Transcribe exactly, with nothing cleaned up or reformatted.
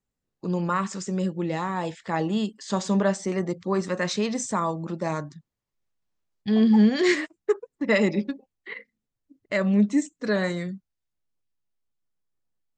No mar, se você mergulhar e ficar ali, sua sobrancelha depois vai estar cheia de sal grudado. Uhum, sério. É muito estranho.